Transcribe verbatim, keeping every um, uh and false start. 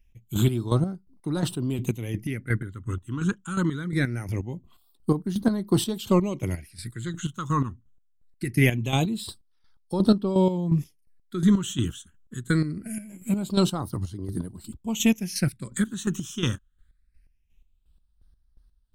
γρήγορα, τουλάχιστον μία τετραετία πρέπει να το προετοίμαζε. Άρα μιλάμε για έναν άνθρωπο ο οποίος ήταν είκοσι έξι χρονών όταν άρχισε, είκοσι έξι είκοσι επτά χρονών. Και τριαντάρης όταν το, το δημοσίευσε. Ήταν ένας νέος άνθρωπος εκείνη την εποχή. Πώς έφτασε σε αυτό? Έφτασε τυχαία.